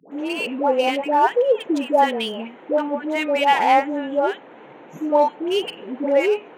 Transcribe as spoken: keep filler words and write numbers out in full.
कि मैंने कहा कि ये चीज़ा नहीं है, तो मुझे मेरा एज यूजुअल स्मोकी ग्रिल